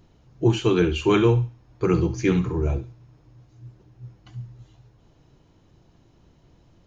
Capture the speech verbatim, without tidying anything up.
Uso del suelo, producción rural.